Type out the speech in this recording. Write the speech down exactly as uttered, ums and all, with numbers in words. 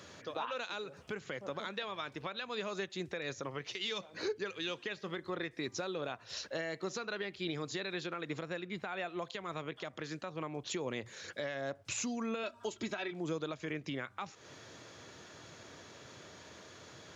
Allora, all- perfetto, andiamo avanti, parliamo di cose che ci interessano, perché io gliel'ho chiesto per correttezza. Allora, eh, Sandra Bianchini, consigliere regionale di Fratelli d'Italia, l'ho chiamata perché ha presentato una mozione eh, sul ospitare il Museo della Fiorentina. Ha